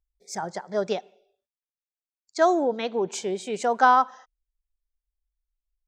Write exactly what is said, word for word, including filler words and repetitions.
小涨六点。周五美股持续收高，